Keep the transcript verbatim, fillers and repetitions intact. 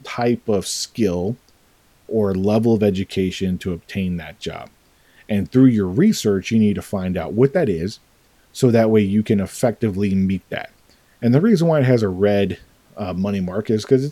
type of skill or level of education to obtain that job. And through your research, you need to find out what that is, so that way you can effectively meet that. And the reason why it has a red uh, money mark is because